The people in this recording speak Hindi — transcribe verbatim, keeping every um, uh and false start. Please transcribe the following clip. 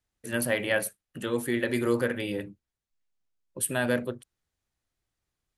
बिजनेस आइडियाज जो फील्ड अभी ग्रो कर रही है, उसमें अगर कुछ।